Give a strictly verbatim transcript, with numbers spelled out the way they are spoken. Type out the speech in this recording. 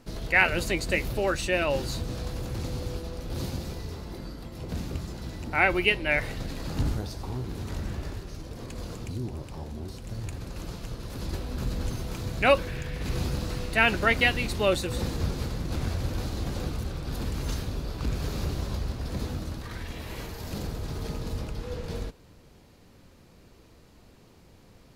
God, those things take four shells. Alright, we getting there. Press on. You are almost there. Nope. Time to break out the explosives.